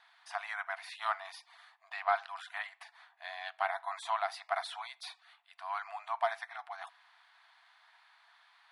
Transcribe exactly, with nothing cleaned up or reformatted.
salir versiones de Baldur's Gate eh, para consolas y para Switch, y todo el mundo parece que lo puede jugar.